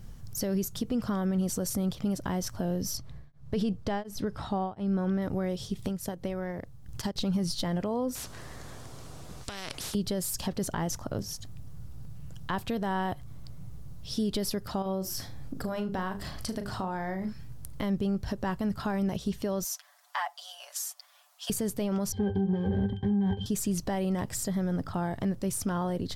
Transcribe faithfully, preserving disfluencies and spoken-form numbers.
So he's keeping calm and he's listening, keeping his eyes closed. But he does recall a moment where he thinks that they were touching his genitals, but he just kept his eyes closed. After that, he just recalls going back to the car and being put back in the car, and that he feels at ease. He says they almost feel elated, and that he sees Betty next to him in the car, and that they smile at each